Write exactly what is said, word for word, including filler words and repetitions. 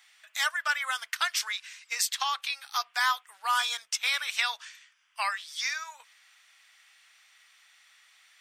Everybody around the country is talking about Ryan Tannehill. Are you